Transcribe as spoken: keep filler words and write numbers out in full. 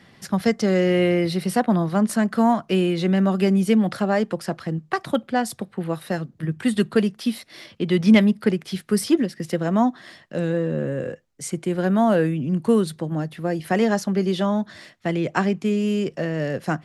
Parce qu'en fait, euh, j'ai fait ça pendant vingt-cinq ans et j'ai même organisé mon travail pour que ça prenne pas trop de place pour pouvoir faire le plus de collectifs et de dynamique collective possible. Parce que c'était vraiment, euh, c'était vraiment euh, une une cause pour moi. Tu vois, il fallait rassembler les gens, fallait arrêter. euh, Enfin,